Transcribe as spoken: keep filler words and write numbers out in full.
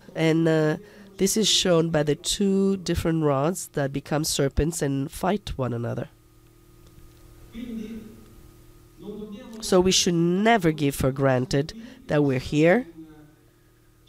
And uh, this is shown by the two different rods that become serpents and fight one another. So we should never give for granted that we're here